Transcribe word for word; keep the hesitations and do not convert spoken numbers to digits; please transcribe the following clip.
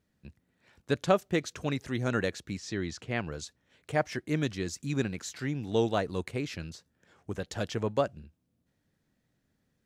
The ToughPix twenty-three hundred X P series cameras capture images even in extreme low-light locations with a touch of a button.